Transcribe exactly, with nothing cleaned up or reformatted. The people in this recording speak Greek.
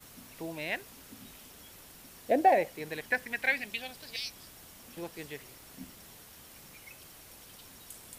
Ζούμε. Δεν τα δέχτηκε, την τελευταία στιγμή τράβησε πίσω να στο σιάς. Και εγώ έφυγε και έφυγε.